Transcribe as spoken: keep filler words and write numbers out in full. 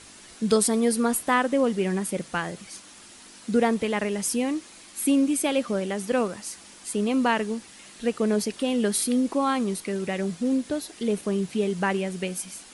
Dos años más tarde volvieron a ser padres. Durante la relación, Cindy se alejó de las drogas. Sin embargo, reconoce que en los cinco años que duraron juntos le fue infiel varias veces.